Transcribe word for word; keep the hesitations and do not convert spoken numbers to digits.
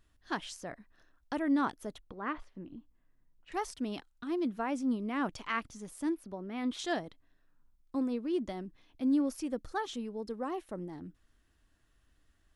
Hush, sir. Utter not such blasphemy. Trust me, I am advising you now to act as a sensible man should. Only read them, and you will see the pleasure you will derive from them.